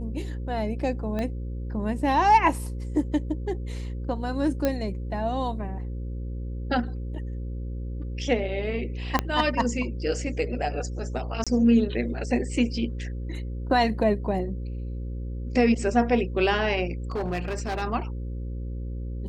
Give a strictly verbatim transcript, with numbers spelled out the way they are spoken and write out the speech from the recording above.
Marica, ¿cómo es? ¿Cómo sabes? ¿Cómo hemos conectado, ma? Ok. No, yo sí, yo sí tengo una respuesta más humilde, más sencillita. ¿Cuál, cuál, cuál? ¿Te viste esa película de Comer, Rezar, Amar?